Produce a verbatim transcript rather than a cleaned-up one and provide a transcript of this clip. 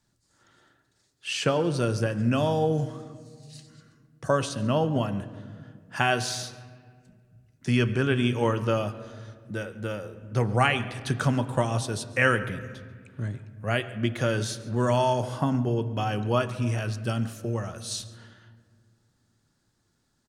shows us that no person, no one has the ability or the the the the right to come across as arrogant. Right. Right? Because we're all humbled by what he has done for us.